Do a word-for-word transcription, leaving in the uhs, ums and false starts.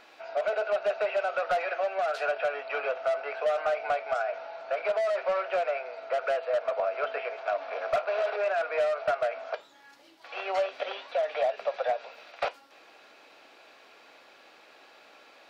Okay, that was the station of Delta Uniform one, Sierra Charlie Juliet from D X one, Mike, Mike, Mike. Thank you boy for joining. God bless and bye-bye. Your station is now clear. Back to you and I'll be on standby. D Y three Charlie Alpha Bravo.